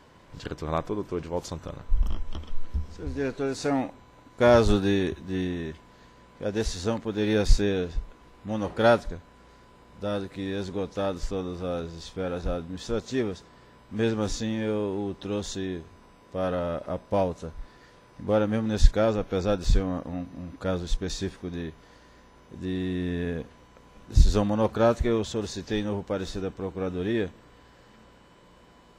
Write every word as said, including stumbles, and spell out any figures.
Diretor relator, doutor Edivaldo Santana. Senhores diretores, esse é um caso de, de que a decisão poderia ser monocrática, dado que esgotadas todas as esferas administrativas. Mesmo assim, eu o trouxe para a pauta. Embora mesmo nesse caso, apesar de ser um, um, um caso específico de, de decisão monocrática, eu solicitei novo parecer da Procuradoria,